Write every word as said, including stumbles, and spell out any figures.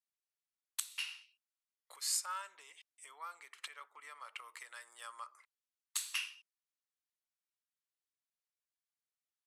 Ku Sande ewange tutera kulya matooke na nnyama.